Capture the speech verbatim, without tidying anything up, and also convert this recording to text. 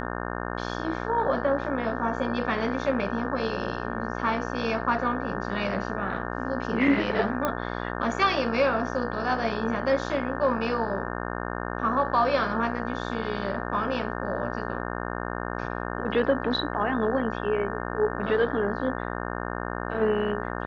皮肤我倒是没有发现，你反正就是每天会擦一些化妆品之类的是吧？护肤品之类的，好像也没有受多大的影响。但是如果没有好好保养的话，那就是黄脸婆这种。我觉得不是保养的问题，我我觉得可能是，嗯，